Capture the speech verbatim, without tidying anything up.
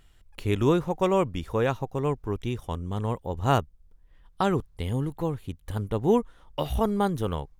খেলুৱৈসকলৰ বিষয়াসকলৰ প্ৰতি সন্মানৰ অভাৱ আৰু তেওঁলোকৰ সিদ্ধান্তবোৰ অসন্মানজনক